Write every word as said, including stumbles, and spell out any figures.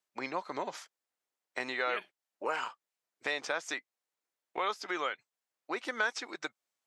we knock them off. And you go, yeah. wow, fantastic. What else did we learn? We can match it with the